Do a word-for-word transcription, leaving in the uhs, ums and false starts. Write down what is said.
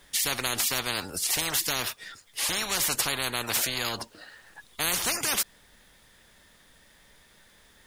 seven on seven and this team stuff. He was the tight end on the field. And I think that's